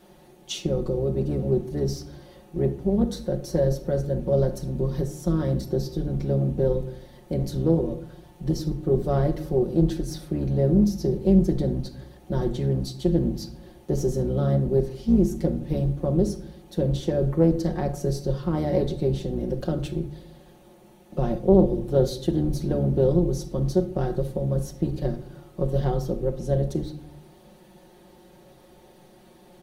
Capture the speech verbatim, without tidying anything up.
Chiogo. We begin with this report that says President Bola Tinubu has signed the student loan bill into law. This will provide for interest-free loans to indigent Nigerian students. This is in line with his campaign promise to ensure greater access to higher education in the country by all. The student loan bill was sponsored by the former Speaker of the House of Representatives,